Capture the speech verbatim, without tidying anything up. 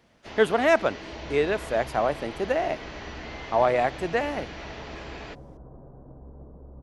Here's what happened. It affects how I think today, how I act today.